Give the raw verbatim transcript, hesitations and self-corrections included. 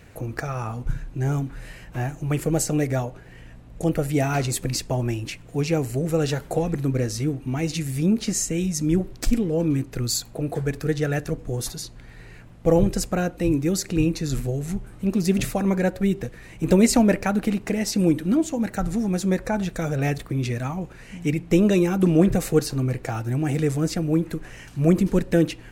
com carro, não. É, uma informação legal, quanto a viagens principalmente. Hoje a Volvo ela já cobre no Brasil mais de vinte e seis mil quilômetros com cobertura de eletropostos, prontas para atender os clientes Volvo, inclusive de forma gratuita. Então esse é um mercado que ele cresce muito. Não só o mercado Volvo, mas o mercado de carro elétrico em geral, ele tem ganhado muita força no mercado, né? Uma relevância muito, muito importante.